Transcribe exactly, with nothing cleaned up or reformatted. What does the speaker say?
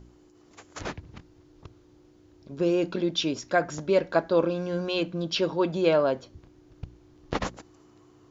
Выключись, как Сбер, который не умеет ничего делать.